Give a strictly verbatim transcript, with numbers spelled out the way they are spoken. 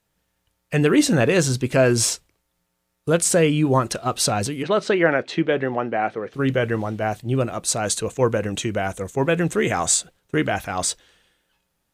And the reason that is, is because let's say you want to upsize it. Let's say you're in a two bedroom, one bath or a three bedroom, one bath, and you want to upsize to a four bedroom, two bath or a four bedroom, three house, three bath house.